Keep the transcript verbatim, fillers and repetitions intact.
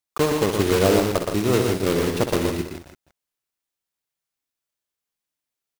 considerado un partido de centro-derecha política.